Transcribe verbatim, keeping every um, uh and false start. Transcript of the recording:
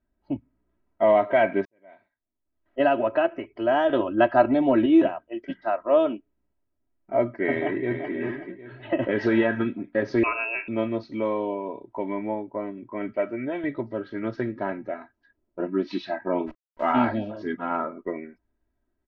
Aguacate será. El aguacate, claro, la carne molida, el chicharrón. Ok, ok, ok. Eso ya no, eso ya no nos lo comemos con, con el plato endémico, pero sí nos encanta. Por ejemplo, el chicharrón. Ay, Ujú. fascinado con eso.